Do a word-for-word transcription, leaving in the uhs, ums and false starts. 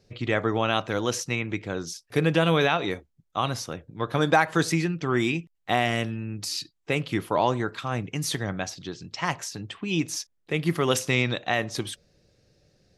Thank you to everyone out there listening, because couldn't have done it without you. Honestly, we're coming back for season three, and thank you for all your kind Instagram messages and texts and tweets. Thank you for listening and subscribing.